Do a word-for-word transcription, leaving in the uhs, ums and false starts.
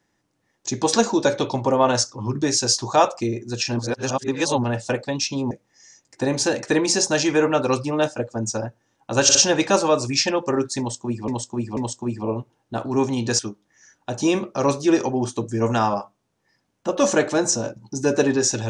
Při poslechu takto komponované hudby se sluchátky začneme vyvězovat frekvenční módy, kterým se, kterými se snaží vyrovnat rozdílné frekvence a začne vykazovat zvýšenou produkci mozkových vln, mozkových vln, mozkových vln na úrovni desu a tím rozdíly obou stop vyrovnává. Tato frekvence, zde tedy deset